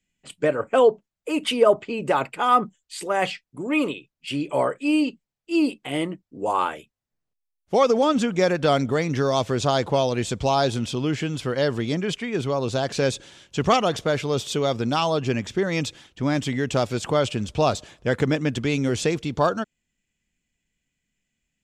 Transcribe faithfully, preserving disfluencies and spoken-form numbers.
It's BetterHelp, H-E-L-P dot com slash Greeny, G R E E N Y. For the ones who get it done, Grainger offers high-quality supplies and solutions for every industry, as well as access to product specialists who have the knowledge and experience to answer your toughest questions. Plus, their commitment to being your safety partner